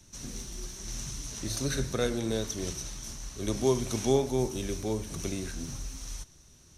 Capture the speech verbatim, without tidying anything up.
И слышит правильный ответ. Любовь к Богу и любовь к ближнему.